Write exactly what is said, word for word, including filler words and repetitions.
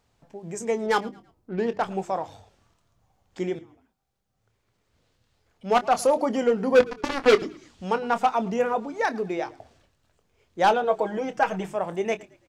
gis nga ñam luy tax mu farox climat moo tax soo ko jëloon dugal mën na fa am diiran bu yàgg du yàqu yàlla na ko luy tax di farox di nekk